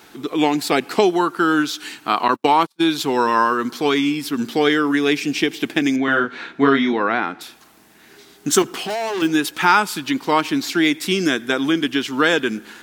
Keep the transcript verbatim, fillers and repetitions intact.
alongside coworkers, uh, our bosses, or our employees or employer relationships, depending where, where you are at. And so Paul, in this passage in Colossians three eighteen that, that Linda just read and